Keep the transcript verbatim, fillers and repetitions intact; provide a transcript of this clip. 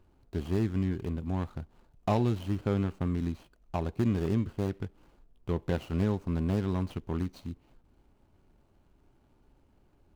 Te zeven uur in de morgen alle zigeunerfamilies, alle kinderen inbegrepen, door personeel van de Nederlandse politie